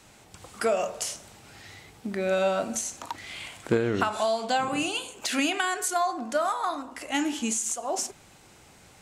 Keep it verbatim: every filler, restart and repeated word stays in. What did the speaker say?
Good. Good. Very How old are we? Three months old dog. And he's so small.